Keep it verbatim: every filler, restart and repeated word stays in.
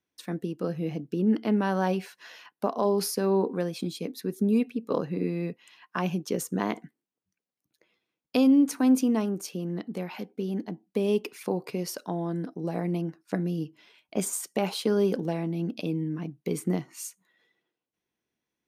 from people who had been in my life, but also relationships with new people who I had just met. In twenty nineteen, there had been a big focus on learning for me, especially learning in my business.